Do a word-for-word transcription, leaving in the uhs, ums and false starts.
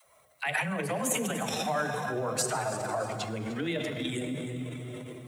I, I don't know, it almost seems like a hardcore style of R P G. Like, you really have to be in, in